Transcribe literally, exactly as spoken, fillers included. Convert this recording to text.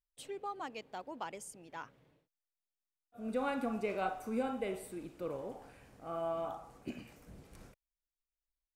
출범하겠다고 말했습니다. 공정한 경제가 구현될 수 있도록 어...